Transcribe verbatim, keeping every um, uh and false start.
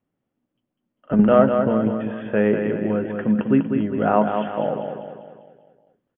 I'm not going to say it was completely Ralph's fault.